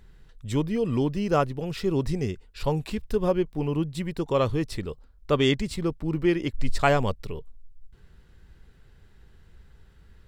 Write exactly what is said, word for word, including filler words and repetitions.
যদিও লোদি রাজবংশের অধীনে সংক্ষিপ্তভাবে পুনরুজ্জীবিত করা হয়েছিল, তবে এটি ছিল পূর্বের একটি ছায়া মাত্র।